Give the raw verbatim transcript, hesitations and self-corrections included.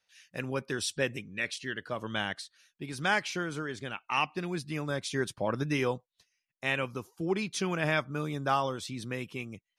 and what they're spending next year to cover Max, because Max Scherzer is going to opt into his deal next year. It's part of the deal. And of the forty-two point five million dollars he's making